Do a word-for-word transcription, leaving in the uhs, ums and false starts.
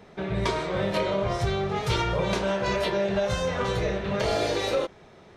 Mis sueños, una revelación que muere.